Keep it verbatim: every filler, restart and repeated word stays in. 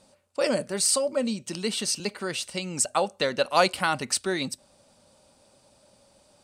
Wait a minute, there's so many delicious licorice things out there that I can't experience.